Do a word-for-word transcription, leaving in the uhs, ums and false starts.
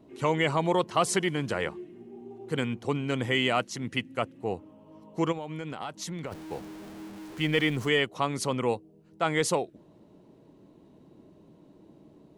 경외함으로 다스리는 자여, 그는 돋는 해의 아침 빛 같고 구름 없는 아침 같고 비 내린 후에 광선으로 땅에서